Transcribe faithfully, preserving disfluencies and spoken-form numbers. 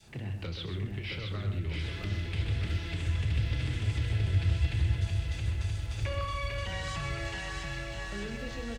Da solo in Pescia Radio. Olympische